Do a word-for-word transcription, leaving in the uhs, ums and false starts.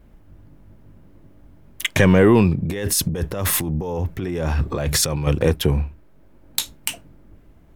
Cameroon gets better football player like Samuel Eto'o.